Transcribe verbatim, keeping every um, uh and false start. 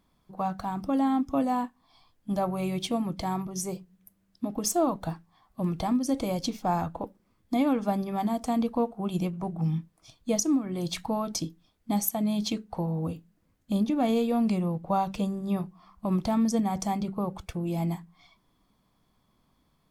kwaka mpolampola nga bweyokya omutambuze. Mu kusooka omutambuze teyakifaako naye oluvannyuma n'atandika okuwulira ebbugumu. Yasumulula ekikooti n'assa n'ekikkoowe. Enjuba yeeyongera okwaka ennyo, omutambuze n'atandika okutuuyana.